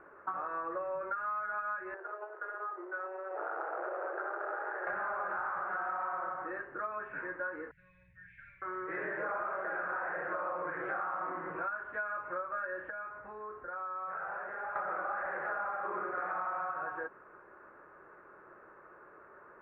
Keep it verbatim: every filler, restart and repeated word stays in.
Alo Narayano Namna Vitroshidayat Nasya Pravaya Shakputra Nasya